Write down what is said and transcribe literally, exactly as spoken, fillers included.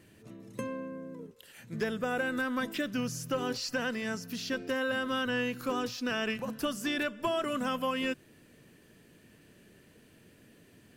دلبر نمک دوست داشتنی از پیش دل من ای کاش نری با تو زیر بارون هوای